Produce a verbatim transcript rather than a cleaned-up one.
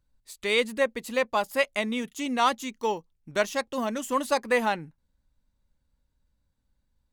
Stage ਦੇ ਪਿਛਲੇ ਪਾਸੇ ਇੰਨੀ ਉੱਚੀ ਨਾ ਚੀਕੋ। ਦਰਸ਼ਕ ਤੁਹਾਨੂੰ ਸੁਣ ਸਕਦੇ ਹਨ।